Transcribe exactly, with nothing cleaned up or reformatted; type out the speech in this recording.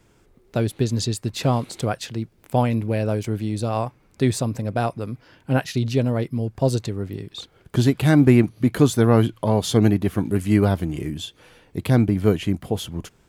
those businesses the chance to actually find where those reviews are, do something about them, and actually generate more positive reviews. Because it can be, because there are, are so many different review avenues, it can be virtually impossible to